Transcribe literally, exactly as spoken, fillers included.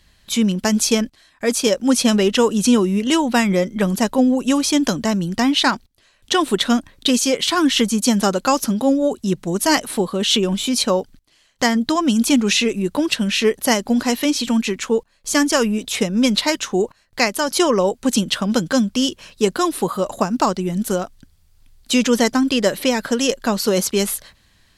居民搬迁，而且目前维州已经有逾六万人仍在公屋优先等待名单上。政府称这些上世纪建造的高层公屋已不再符合使用需求，但多名建筑师与工程师在公开分析中指出，相较于全面拆除，改造旧楼不仅成本更低，也更符合环保的原则。居住在当地的菲亚克列告诉 S B S，